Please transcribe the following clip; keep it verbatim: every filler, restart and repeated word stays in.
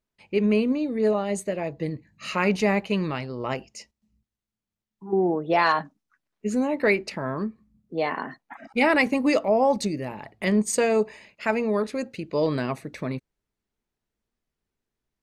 It made me realize that I've been hijacking my light. Oh, yeah. Isn't that a great term? Yeah. Yeah, and I think we all do that. And so having worked with people now for twenty